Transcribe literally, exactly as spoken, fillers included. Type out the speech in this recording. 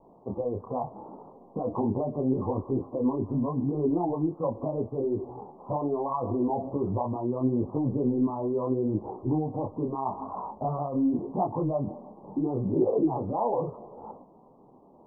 Teška sa kompletan njihov sistem. Oni su bili mnogo više opterećeni sa onim lažnim optužbama i onim suđenjima i onim glupostima. Um, tako da, na, nažalost,